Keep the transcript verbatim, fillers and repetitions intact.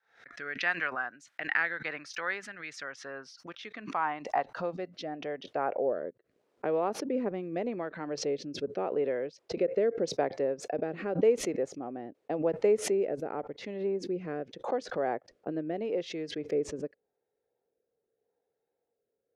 through a gender lens and aggregating stories and resources, which you can find at covid gendered dot org. I will also be having many more conversations with thought leaders to get their perspectives about how they see this moment and what they see as the opportunities we have to course correct on the many issues we face as a